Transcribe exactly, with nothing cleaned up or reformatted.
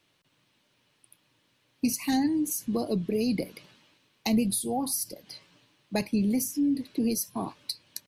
His hands were abraded and exhausted, but he listened to his heart.